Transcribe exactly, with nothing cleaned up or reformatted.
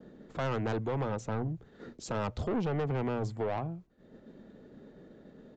faire un album ensemble sans trop jamais vraiment se voir.